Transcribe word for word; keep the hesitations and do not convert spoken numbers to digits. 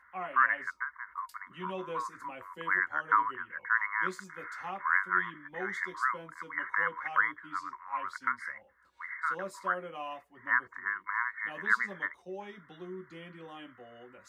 Alright guys, you know this, it's my favorite part of the video. This is the top three most expensive McCoy pottery pieces I've seen sold. So let's start it off with number three. Now this is a McCoy Blue Dandelion bowl that